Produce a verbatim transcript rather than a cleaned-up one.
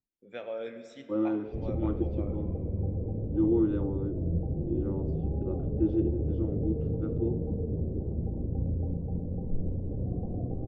vers euh, le site Ouais, A ouais, pour, euh, effectivement, bah, pour, euh, effectivement. L'euro, il est en, il est en- il a déjà, il est déjà en route vers toi.